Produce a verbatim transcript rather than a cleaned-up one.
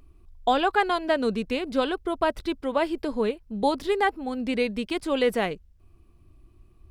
অলকানন্দা নদীতে জলপ্রপাতটি প্রবাহিত হয়ে বদ্রীনাথ মন্দিরের দিকে চলে যায়।